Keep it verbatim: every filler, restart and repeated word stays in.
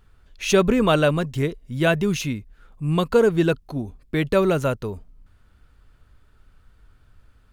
शबरीमालामध्ये या दिवशी मकरविलक्कू पेटवला जातो.